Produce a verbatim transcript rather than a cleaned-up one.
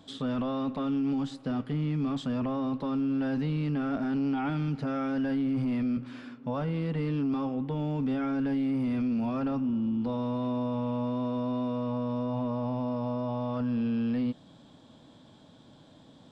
الصراط المستقيم صراط الذين أنعمت عليهم غير المغضوب عليهم ولا الضالين